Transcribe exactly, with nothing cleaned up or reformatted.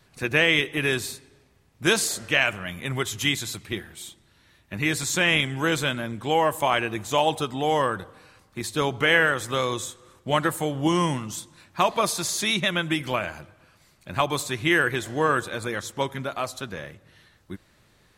Today it is this gathering in which Jesus appears. And he is the same risen and glorified and exalted Lord. He still bears those wonderful wounds. Help us to see him and be glad. And help us to hear his words as they are spoken to us today.